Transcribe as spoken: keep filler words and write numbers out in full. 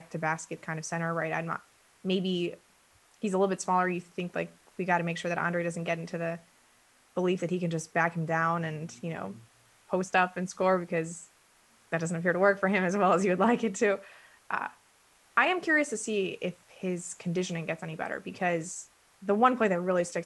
to basket kind of center, right? I'm not, maybe he's a little bit smaller. You think like we got to make sure that Andre doesn't get into the belief that he can just back him down and, you know, post up and score, because that doesn't appear to work for him as well as you would like it to. Uh, I am curious to see if his conditioning gets any better, because the one play that really sticks